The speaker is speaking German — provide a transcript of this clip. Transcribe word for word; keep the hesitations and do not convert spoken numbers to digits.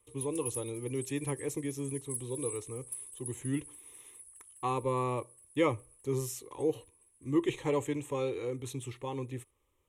Besonderes sein. Wenn du jetzt jeden Tag essen gehst, ist es nichts mehr Besonderes, ne? So gefühlt. Aber ja, das ist auch Möglichkeit auf jeden Fall, äh, ein bisschen zu sparen und die